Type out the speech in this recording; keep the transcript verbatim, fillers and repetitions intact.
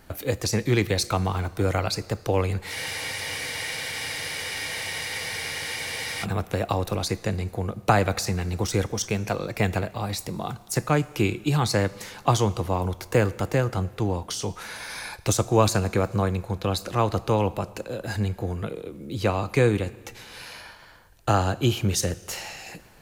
että sinne Ylivieskaamaan aina pyörällä sitten poljin. Vanhemmat vei autolla sitten niin kuin päiväksi sinne niin kuin sirkuskentälle kentälle aistimaan. Se kaikki, ihan se asuntovaunut, teltta, teltan tuoksu. Tuossa kuvassa näkyvät noin niin kuin tuollaiset rautatolpat niin kuin, ja köydet, ää, ihmiset.